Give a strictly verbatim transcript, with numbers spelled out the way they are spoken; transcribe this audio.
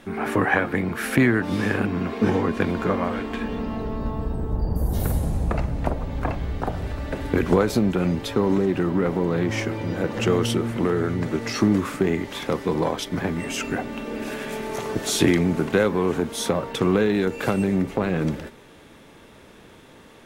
for having feared men more than God. It wasn't until later revelation that Joseph learned the true fate of the lost manuscript. It seemed the devil had sought to lay a cunning plan